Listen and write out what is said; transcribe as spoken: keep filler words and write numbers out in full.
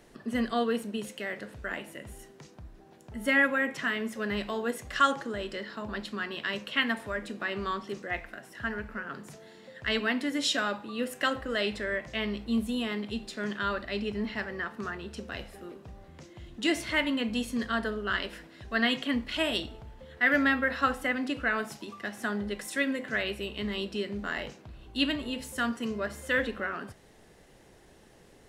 than always be scared of prices. There were times when I always calculated how much money I can afford to buy monthly breakfast, one hundred crowns. I went to the shop, used calculator, and in the end it turned out I didn't have enough money to buy food. Just having a decent adult life when I can pay. I remember how seventy crowns fika sounded extremely crazy and I didn't buy it, even if something was thirty crowns.